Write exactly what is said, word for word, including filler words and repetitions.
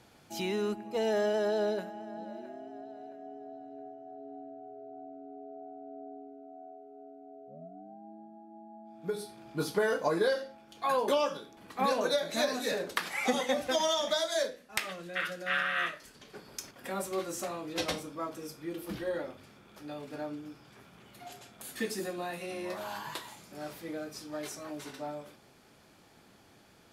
You, girl. Miss Miss Perry, are you there? Oh, Gardner. Oh, yeah, yeah, yeah. Oh, what's going on, baby? Oh, nothing. Uh, I concept of the song, you know, it's about this beautiful girl, you know, that I'm pictured in my head, right. And I figured I'd just write songs about.